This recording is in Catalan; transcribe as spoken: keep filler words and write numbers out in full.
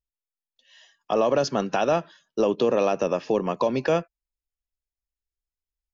A l'obra esmentada, l'autor relata de forma còmica